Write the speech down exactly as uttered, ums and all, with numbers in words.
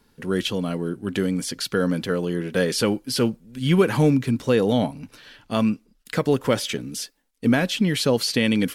Rachel and I were, were doing this experiment earlier today. So so you at home can play along. Um, couple of questions. Imagine yourself standing in